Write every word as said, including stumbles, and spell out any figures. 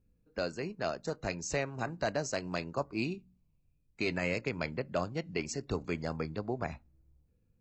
tờ giấy nợ cho Thành xem, hắn ta đã dành mảnh góp ý. Kỳ này cái mảnh đất đó nhất định sẽ thuộc về nhà mình đó bố mẹ.